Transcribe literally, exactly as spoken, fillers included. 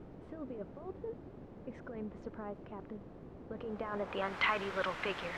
Sylvia Fulton? Exclaimed the surprised captain, looking down at the untidy little figure.